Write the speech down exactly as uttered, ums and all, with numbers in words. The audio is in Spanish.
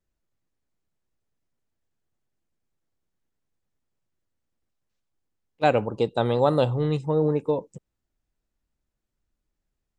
Claro, porque también cuando es un hijo único,